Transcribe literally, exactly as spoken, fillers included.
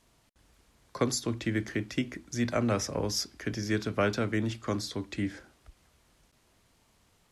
Konstruktive Kritik sieht anders aus, kritisierte Walter wenig konstruktiv.